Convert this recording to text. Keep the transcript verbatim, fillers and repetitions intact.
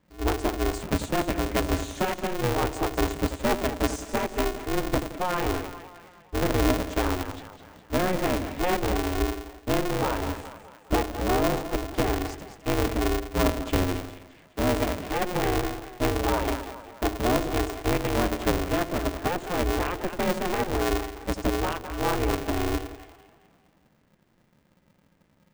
You want something specific, because the second you want something specific, the second you define it, you're going to get a challenge. There is a headwind in life that goes against anything worth achieving. There is a headwind in life that goes against anything worth achieving. Therefore, the best way not to face a headwind is to not want anything.